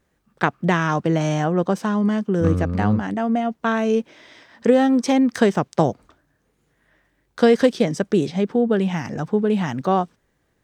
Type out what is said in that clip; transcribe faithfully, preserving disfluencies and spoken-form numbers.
กับดาวไปแล้วแล้วก็เศร้ามากเลยกับดาวหมาดาวแมวไปเรื่องเช่นเคยสอบตกเคยเคยเขียนสปีชให้ผู้บริหารแล้วผู้บริหารก็